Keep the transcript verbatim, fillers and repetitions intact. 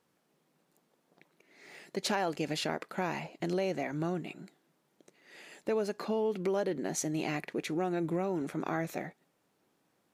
The child gave a sharp cry, and lay there moaning. There was a cold-bloodedness in the act which wrung a groan from Arthur.